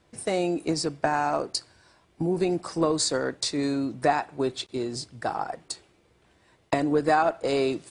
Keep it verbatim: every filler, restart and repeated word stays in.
Everything is about moving closer to that which is God. And without a